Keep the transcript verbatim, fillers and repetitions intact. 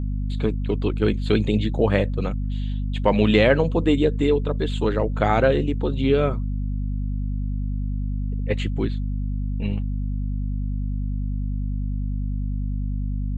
que eu, que eu, tô- que eu- se eu entendi correto, né? Tipo, a mulher não poderia ter outra pessoa, já o cara, ele podia. É tipo isso. Hum.